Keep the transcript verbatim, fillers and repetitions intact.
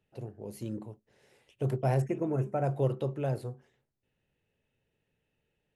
cuatro o cinco. Lo que pasa es que como es para corto plazo,